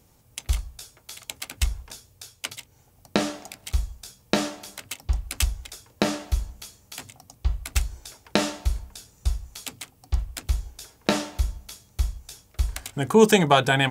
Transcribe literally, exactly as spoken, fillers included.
And the cool thing about dynamic